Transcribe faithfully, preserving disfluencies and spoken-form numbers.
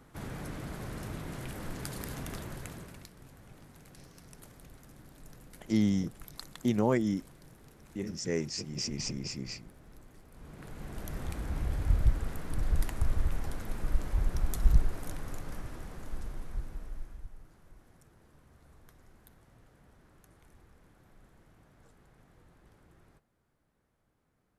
Y, y no, y dieciséis, sí, sí, sí, sí, sí.